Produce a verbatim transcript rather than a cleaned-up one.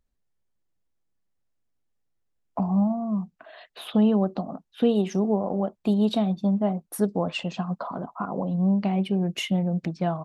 哦，所以我懂了。所以如果我第一站先在淄博吃烧烤的话，我应该就是吃那种比较